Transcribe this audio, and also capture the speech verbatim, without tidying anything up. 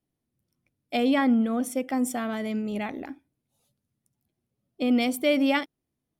Ella no se cansaba de mirarla. En este día